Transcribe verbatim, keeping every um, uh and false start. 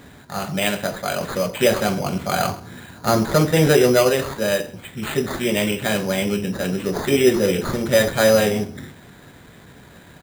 uh, manifest file, so a P S M one file. Um, some things that you'll notice that you should see in any kind of language inside Visual Studio is that we have syntax highlighting.